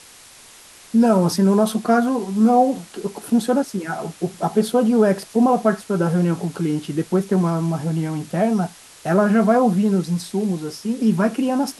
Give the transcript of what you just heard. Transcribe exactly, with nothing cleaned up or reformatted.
Não, assim, no nosso caso, não funciona assim. A, o- a pessoa de U X, como ela participa da reunião com o cliente e depois tem uma, uma reunião interna, ela já vai ouvindo os insumos assim e vai criando as